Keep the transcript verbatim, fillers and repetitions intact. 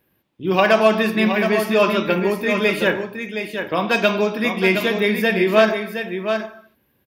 You heard about this name previously also, Gangotri Glacier. From the Gangotri Glacier, there is a river.